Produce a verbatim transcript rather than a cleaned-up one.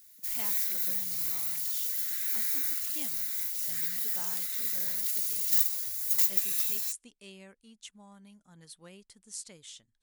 Past Laburnum Lodge, I think of him saying goodbye to her at the gate as he takes the air each morning on his way to the station.